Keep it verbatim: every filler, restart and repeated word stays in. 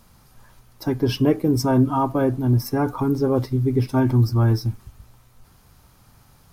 zeigte Schneck in seinen Arbeiten eine sehr konservative Gestaltungsweise.